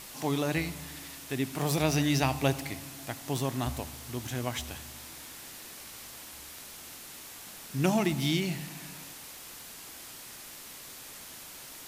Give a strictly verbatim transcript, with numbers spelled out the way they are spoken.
Spoilery, tedy prozrazení zápletky. Tak pozor na to, dobře važte. Mnoho lidí